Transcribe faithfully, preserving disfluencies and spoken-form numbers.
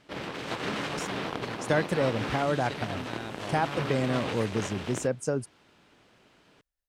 Start today at empower dot com. Tap the banner or visit this episode's